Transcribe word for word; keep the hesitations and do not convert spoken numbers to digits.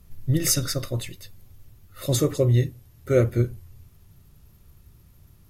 mille cinq cent trente-huit. François premier, peu à peu